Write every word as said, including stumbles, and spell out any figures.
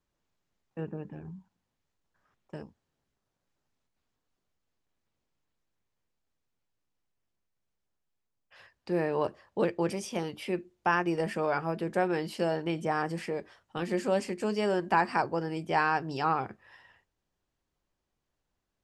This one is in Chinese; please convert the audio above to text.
对对对对，对，我我我之前去巴黎的时候，然后就专门去了那家，就是好像是说是周杰伦打卡过的那家米二。